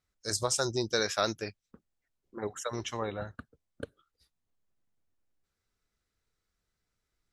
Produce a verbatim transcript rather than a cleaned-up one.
Es bastante interesante. Me gusta mucho bailar.